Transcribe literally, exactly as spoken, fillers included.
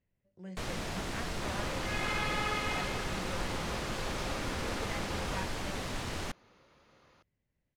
Listen, I tried.